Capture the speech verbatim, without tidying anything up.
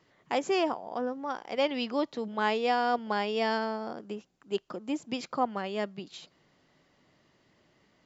I say !alamak! and then we go to Maya Maya this they this beach called Maya beach